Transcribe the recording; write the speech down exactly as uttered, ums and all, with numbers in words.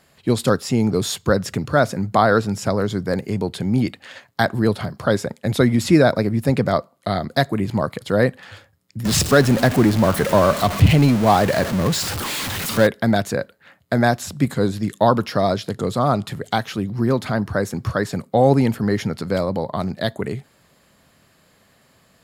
you'll start seeing those spreads compress, and buyers and sellers are then able to meet at real-time pricing. And so you see that, like if you think about um, equities markets, right? The spreads in equities market are a penny wide at most, right? And that's it. And that's because the arbitrage that goes on to actually real-time price and price in all the information that's available on an equity